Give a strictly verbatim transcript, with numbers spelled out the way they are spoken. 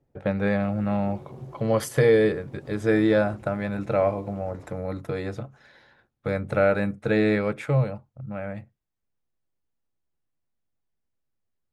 Depende de uno c- cómo esté ese día también el trabajo, como el tumulto y eso. Puede entrar entre ocho o nueve.